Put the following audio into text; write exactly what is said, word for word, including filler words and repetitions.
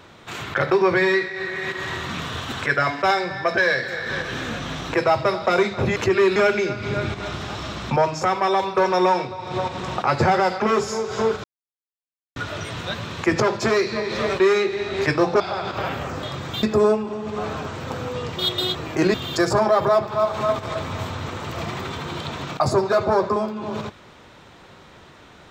Kadugabe kedaptang mate kedaptang tarik thi khile liani monsa malam donalong achaga close kichokche de kidoko itum ili jesong rap rap asongja po tum